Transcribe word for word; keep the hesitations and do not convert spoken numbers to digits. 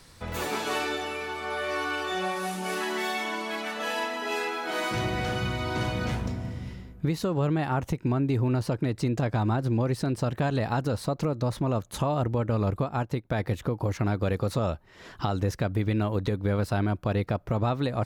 विश्वभरमै आर्थिक मन्दी हुन सक्ने चिन्ताका माझ मोरिसन सरकारले आज सत्र दशमलव छ अर्ब डलरको आर्थिक प्याकेजको घोषणा गरेको छ। हाल देशका विभिन्न उद्योग व्यवसायमा परेका प्रभावले